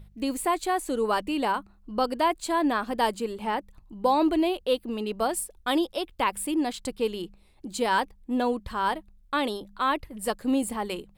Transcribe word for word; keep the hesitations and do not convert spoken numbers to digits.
दिवसाच्या सुरुवातीला बगदादच्या नाहदा जिल्ह्यात बॉम्बने एक मिनीबस आणि एक टॅक्सी नष्ट केली, ज्यात नऊ ठार आणि आठ जखमी झाले.